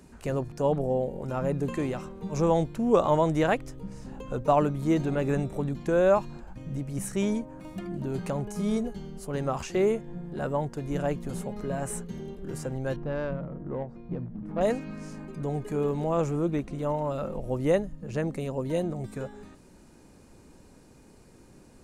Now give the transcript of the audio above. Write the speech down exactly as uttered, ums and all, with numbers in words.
quinze octobre, on arrête de cueillir. Je vends tout en vente directe, euh, par le biais de magasins de producteurs, d'épiceries, de cantines, sur les marchés, la vente directe sur place le samedi matin lorsqu'il y a beaucoup de fraises. Donc euh, moi je veux que les clients euh, reviennent, j'aime quand ils reviennent. Donc, euh,